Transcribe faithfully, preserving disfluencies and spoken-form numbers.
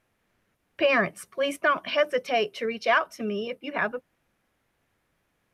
Parents, please don't hesitate to reach out to me if you have a